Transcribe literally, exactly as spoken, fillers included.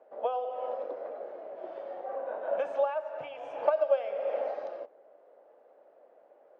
Well, this last piece, by the way,